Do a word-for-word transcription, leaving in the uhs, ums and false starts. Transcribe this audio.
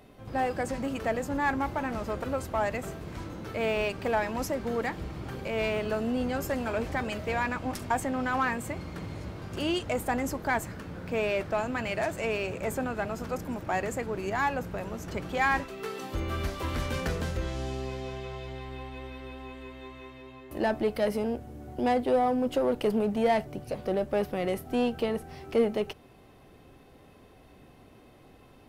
La educación digital es un arma para nosotros los padres eh, que la vemos segura. Eh, los niños tecnológicamente van a, hacen un avance y están en su casa, que de todas maneras eh, eso nos da a nosotros como padres seguridad, los podemos chequear. La aplicación me ha ayudado mucho porque es muy didáctica. Tú le puedes poner stickers, que si te